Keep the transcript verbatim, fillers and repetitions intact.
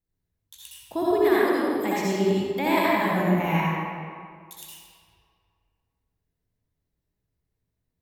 Kofuna uku a jere, ɗaya a gaban ɗaya.